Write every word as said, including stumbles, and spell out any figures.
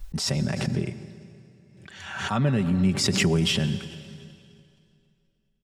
insane that can be. I'm in a unique situation